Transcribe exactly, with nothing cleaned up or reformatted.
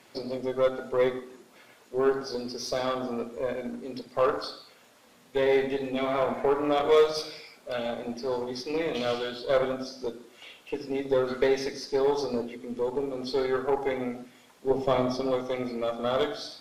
Sometimes they go out to break words into sounds and, and into parts. They didn't know how important that was uh, until recently, and now there's evidence that kids need those basic skills and that you can build them, and so you're hoping we'll find similar things in mathematics.